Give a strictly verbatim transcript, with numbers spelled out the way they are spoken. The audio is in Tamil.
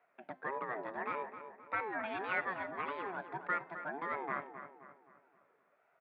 கொண்டு வந்ததுடன் தன்னுடைய ஞாபகங்களை ஒத்து பார்த்து கொண்டு வந்தான்.